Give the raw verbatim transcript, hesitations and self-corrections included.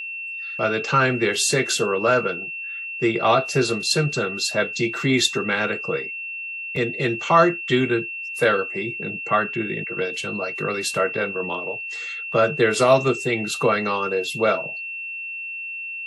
By the time they're six or eleven, the autism symptoms have decreased dramatically, in, in part due to therapy, in part due to intervention, like Early Start Denver model. But there's all the things going on as well.